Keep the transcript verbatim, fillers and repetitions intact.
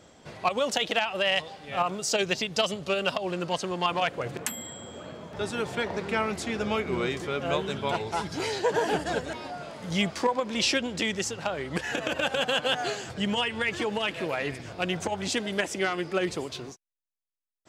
I will take it out of there oh, yeah. um, so that it doesn't burn a hole in the bottom of my microwave. Does it affect the guarantee of the microwave for um, melting bottles? You probably shouldn't do this at home. You might wreck your microwave, and you probably shouldn't be messing around with blowtorches.